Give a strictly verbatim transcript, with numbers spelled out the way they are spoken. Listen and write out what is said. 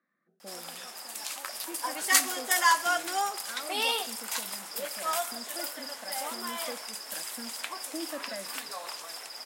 Avete avuto lavoro? Sì. Foi frustração, não foi frustração, conta pra gente.